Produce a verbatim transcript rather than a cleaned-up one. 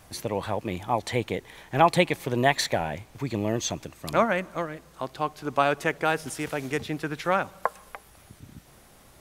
that'll help me, I'll take it. And I'll take it for the next guy if we can learn something from it. All right, all right. I'll talk to the biotech guys and see if I can get you into the trial.